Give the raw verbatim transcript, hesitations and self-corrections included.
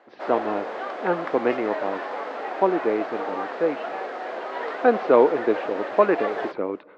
summer, and for many of us, holidays and relaxation. And so, in this short holiday episode,